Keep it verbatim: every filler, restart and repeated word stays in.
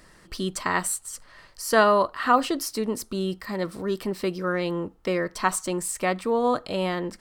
P tests. So how should students be kind of reconfiguring their testing schedule and